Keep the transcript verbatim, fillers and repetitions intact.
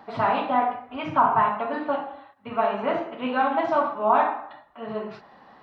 Decide that it is compatible for devices regardless of what